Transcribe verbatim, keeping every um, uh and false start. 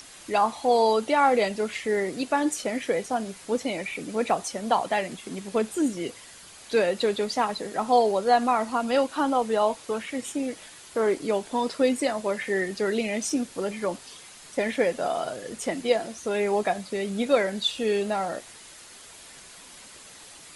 然后第二点就是，一般潜水像你浮潜也是，你会找潜导带着你去，你不会自己，对，就就下去。然后我在马耳他没有看到比较合适性，就是有朋友推荐或者是就是令人信服的这种潜水的潜店，所以我感觉一个人去那儿